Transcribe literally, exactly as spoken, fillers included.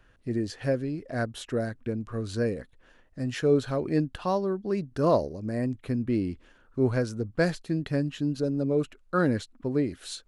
It is heavy, abstract, and prosaic, and shows how intolerably dull a man can be who has the best intentions and the most earnest beliefs.